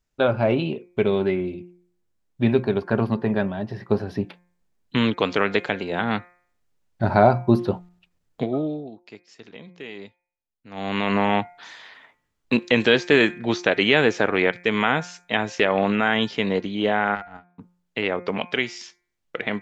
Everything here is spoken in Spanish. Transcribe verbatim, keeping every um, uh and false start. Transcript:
Claro, ahí, pero de viendo que los carros no tengan manchas y cosas así. Mm, control de calidad. Ajá, justo. Uh, qué excelente. No, no, no. En- Entonces, ¿te gustaría desarrollarte más hacia una ingeniería eh, automotriz, por ejemplo?